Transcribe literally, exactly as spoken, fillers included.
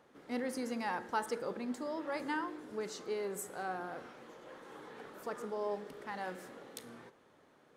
Andrew's using a plastic opening tool right now, which is a flexible kind of